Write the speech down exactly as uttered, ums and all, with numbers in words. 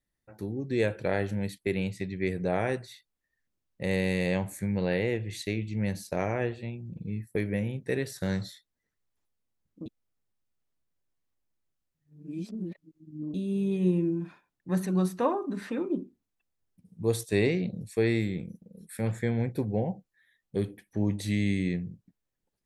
tudo e atrás de uma experiência de verdade. É, é um filme leve, cheio de mensagem e foi bem interessante. E você gostou do filme? Gostei, foi, foi um filme muito bom. Eu pude